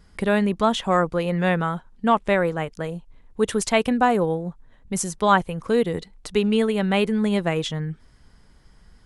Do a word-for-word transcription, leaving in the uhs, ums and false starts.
could only blush horribly and murmur, "Not very lately," which was taken by all, Missus Blythe included, to be merely a maidenly evasion.